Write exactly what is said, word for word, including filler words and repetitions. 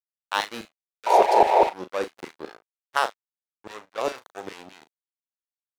علی به خاطر درودهایی که هم روح الله خمینی